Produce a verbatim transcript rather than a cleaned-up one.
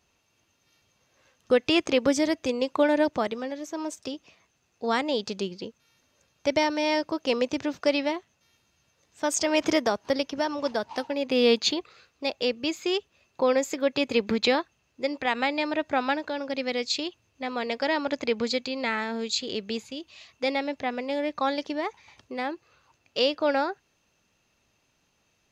गोटे त्रिभुजर तीन कोणर परिमाणर समष्टि वन एटी डिग्री। तेबे आमे को केमिति प्रूफ करिवा? फर्स्ट आम ए दत्त लिखा। आमको दत्त कौन दी ना एबीसी कौन सी गोटे त्रिभुज। देन प्रामाण्य आमर प्रमाण कौन करार अच्छी ना मनकर आमर त्रिभुजटी ना हूँ एबीसी। देन आम प्रामाण्य कौन लिखा ना ए कोण